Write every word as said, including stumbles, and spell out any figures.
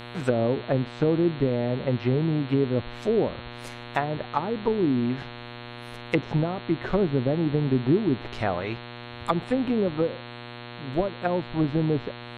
though, and so did Dan, and Jamie gave it a four. And I believe it's not because of anything to do with Kelly. I'm thinking of the, what else was in this